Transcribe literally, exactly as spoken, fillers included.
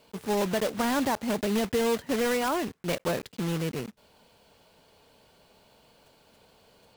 before, but it wound up helping her build her very own networked community.